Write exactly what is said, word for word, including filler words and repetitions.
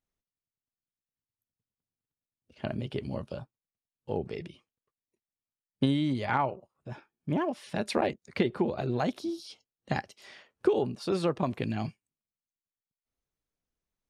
Kind of make it more of a, oh, baby. Meow. Meow. That's right. Okay, cool. I like that. Cool. So this is our pumpkin now.